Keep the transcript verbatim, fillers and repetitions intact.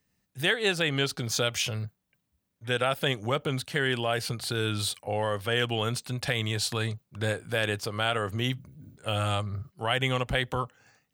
There is a misconception that I think weapons carry licenses are available instantaneously, that, that it's a matter of me um, writing on a paper